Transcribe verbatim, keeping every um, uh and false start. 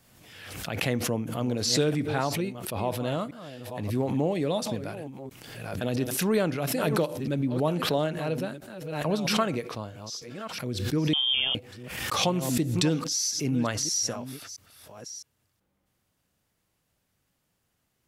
I came from, I'm going to serve you powerfully for half an hour, and if you want more, you'll ask me about it. And I did three hundred. I think I got maybe one client out of that. I wasn't trying to get clients. I was building confidence in myself.